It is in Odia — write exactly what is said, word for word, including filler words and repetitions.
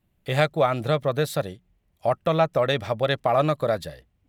ଏହାକୁ ଆନ୍ଧ୍ର ପ୍ରଦେଶରେ 'ଅଟ୍ଟଲା ତଡେ' ଭାବରେ ପାଳନ କରାଯାଏ ।